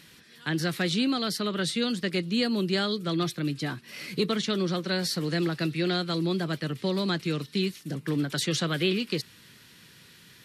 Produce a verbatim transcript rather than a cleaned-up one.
Ens afegim a les celebracions d'aquest Dia Mundial del nostre mitjà. I per això nosaltres saludem la campiona del món de waterpolo, Mati Ortiz, del Club Natació Sabadell, que és